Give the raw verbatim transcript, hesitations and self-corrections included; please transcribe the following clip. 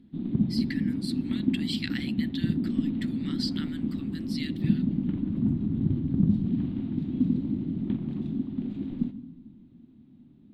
Sie können somit durch geeignete Korrekturmaßnahmen kompensiert werden.